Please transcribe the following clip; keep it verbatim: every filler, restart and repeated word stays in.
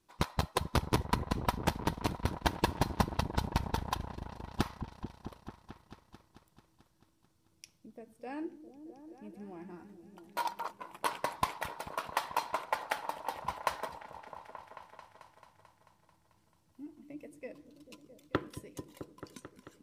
Think that's done? Needs more, huh? I think it's good. Let's see.